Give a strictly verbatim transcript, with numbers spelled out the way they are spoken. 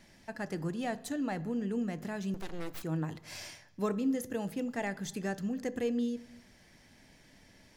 categoria cel mai bun lungmetraj internațional. Vorbim despre un film care a câștigat multe premii,